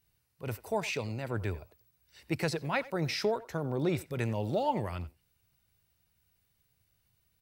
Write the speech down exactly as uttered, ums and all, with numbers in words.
But of course you'll never do it, because it might bring short-term relief, but in the long run,